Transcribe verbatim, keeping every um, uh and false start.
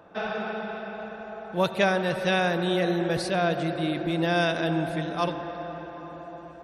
وكان ثاني المساجد بناء في الأرض